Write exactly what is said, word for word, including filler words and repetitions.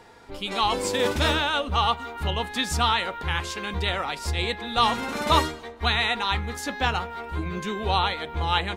King of Sibella, full of desire, passion, and dare I say it, love. But when I'm with Sibella, whom do I admire?